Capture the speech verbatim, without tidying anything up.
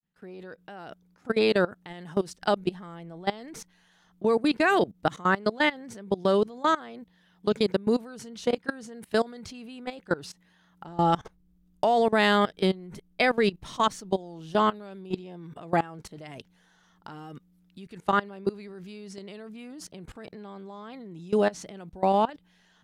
creator, uh, creator and host of Behind the Lens, where we go behind the lens and below the line, looking at the movers and shakers and film and T V makers, uh, all around in every possible genre, medium around today. Um, you can find my movie reviews and interviews in print and online in the U S and abroad.